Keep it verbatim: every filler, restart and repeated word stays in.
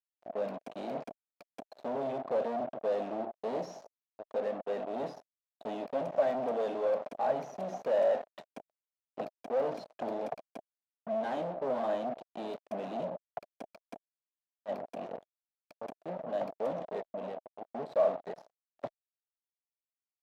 one K. So your current value is the current value is so you can find the value of I C set equals to nine point eight milliampere. Okay, nine point eight milliampere. You solve this.